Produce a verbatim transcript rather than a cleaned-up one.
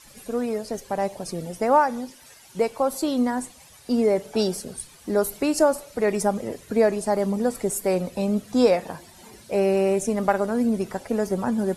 construidos es para adecuaciones de baños, de cocinas y de pisos. Los pisos prioriza, priorizaremos los que estén en tierra, eh, sin embargo no significa que los demás no se